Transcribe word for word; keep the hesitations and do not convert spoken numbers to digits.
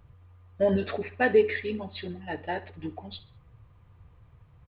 On ne trouve pas d'écrit mentionnant la date de construction.